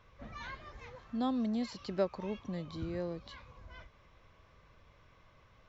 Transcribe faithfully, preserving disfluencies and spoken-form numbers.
нам мне за тебя крупно делать